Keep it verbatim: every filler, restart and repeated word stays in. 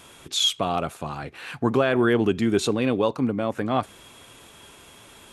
Spotify. We're glad we're able to do this. Elena, welcome to Mouthing Off.